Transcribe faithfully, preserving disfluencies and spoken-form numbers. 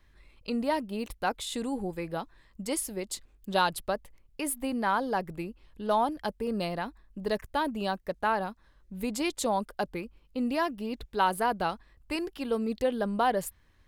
India gate ਤੱਕ ਸ਼ੁਰੂ ਹੋਵੇਗਾ, ਜਿਸ ਵਿੱਚ ਰਾਜਪਥ, ਇਸ ਦੇ ਨਾਲ ਲੱਗਦੇ ਲਾਅਨ ਅਤੇ ਨਹਿਰਾਂ, ਦਰੱਖਤਾਂ ਦੀਆਂ ਕਤਾਰਾਂ, ਵਿਜੇ ਚੌਕ ਅਤੇ ਇੰਡੀਆ ਗੇਟ ਪਲਾਜ਼ਾ ਦਾ ਤਿੰਨ ਕਿਲੋਮੀਟਰ ਲੰਬਾ ਰਸਤਾ